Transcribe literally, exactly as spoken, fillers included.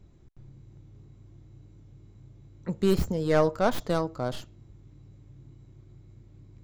песня я алкаш ты алкаш